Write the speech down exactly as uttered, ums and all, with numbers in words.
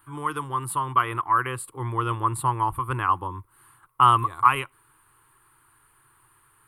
more than one song by an artist or more than one song off of an album. Um, yeah. I